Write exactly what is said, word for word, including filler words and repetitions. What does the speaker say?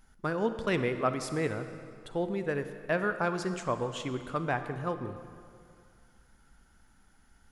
My old playmate, Labismena, told me that if ever I was in trouble, she would come back and help me.